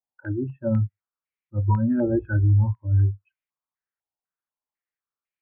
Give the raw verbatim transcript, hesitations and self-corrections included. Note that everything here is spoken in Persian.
قوی شم و با این روش از ایران خارج بشم.